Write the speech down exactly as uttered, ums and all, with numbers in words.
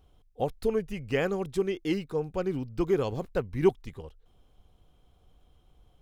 অর্থনৈতিক জ্ঞান অর্জনে এই কোম্পানির উদ্যোগের অভাবটা বিরক্তিকর।